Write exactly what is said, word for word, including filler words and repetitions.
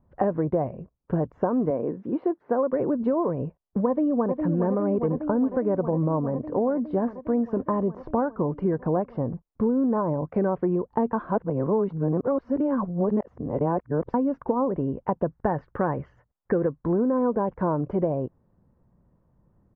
every day. But some days, you should celebrate with jewelry. Whether you want to commemorate an unforgettable moment or just bring some added sparkle to your collection, Blue Nile can offer you a highest quality at the best price. Go to Blue Nile dot com today.